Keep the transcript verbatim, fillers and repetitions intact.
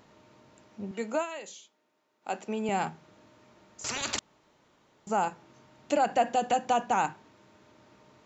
Убегаешь от меня? Смотри за. Тра-та-та-та-та-та.